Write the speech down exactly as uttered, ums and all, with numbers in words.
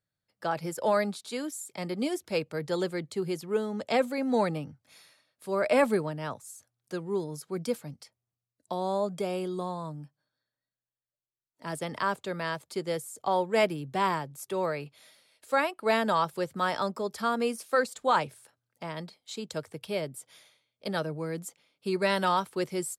got his orange juice and a newspaper delivered to his room every morning. For everyone else, the rules were different, all day long. As an aftermath to this already bad story, Frank ran off with my Uncle Tommy's first wife, and she took the kids. In other words, he ran off with his